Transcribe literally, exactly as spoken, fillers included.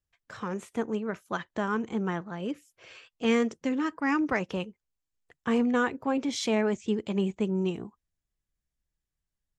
constantly reflect on in my life, and they're not groundbreaking. I am not going to share with you anything new.